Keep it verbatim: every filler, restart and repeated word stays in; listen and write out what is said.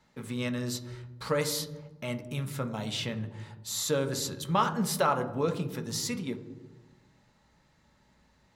Vienna's press and information services. Martin started working for the city of